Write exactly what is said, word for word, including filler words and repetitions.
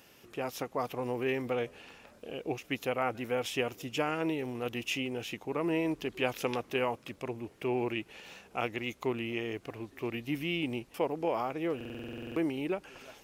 Piazza quattro novembre eh, ospiterà diversi artigiani, una decina sicuramente, Piazza Matteotti produttori agricoli e produttori di vini, Foro Boario il duemila